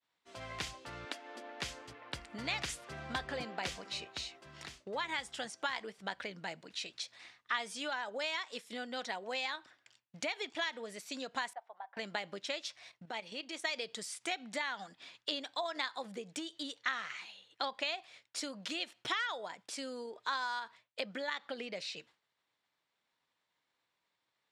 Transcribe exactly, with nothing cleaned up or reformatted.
Next, McLean Bible Church. What has transpired with McLean Bible Church? As you are aware, if you're not aware, David Platt was a senior pastor for McLean Bible Church, but he decided to step down in honor of the D E I, okay, to give power to uh, a black leadership.